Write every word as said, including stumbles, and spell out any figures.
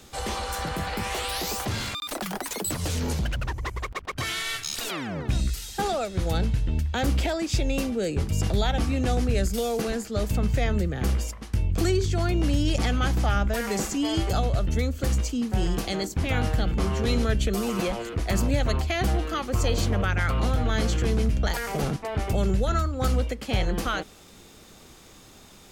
Hello, everyone. I'm Kelly Shaneen Williams. A lot of you know me as Laura Winslow from Family Matters. Please join me and my father, the C E O of Dreamflix T V and its parent company, Dream Merchant Media, as we have a casual conversation about our online streaming platform on One on One with the Canon podcast.